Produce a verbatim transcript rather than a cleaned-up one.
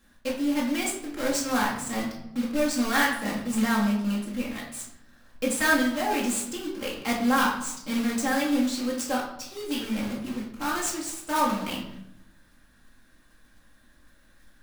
If we had missed the personal accent, the personal accent is now making its appearance. It sounded very distinctly at last in her telling him she would stop teasing him if he would promise her solemnly